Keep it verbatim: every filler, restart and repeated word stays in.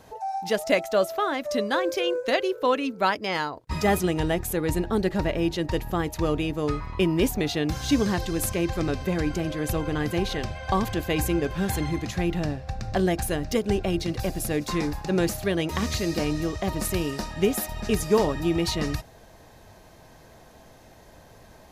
Just text O Z five to nineteen thirty forty right now. Dazzling Alexa is an undercover agent that fights world evil. In this mission, she will have to escape from a very dangerous organization after facing the person who betrayed her. Alexa, Deadly Agent Episode two, the most thrilling action game you'll ever see. This is your new mission.